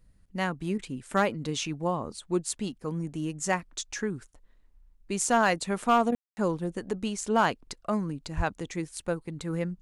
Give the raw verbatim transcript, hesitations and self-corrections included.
Now Beauty, frightened as she was, would speak only the exact truth. Besides, her father told her that the beast liked only to have the truth spoken to him.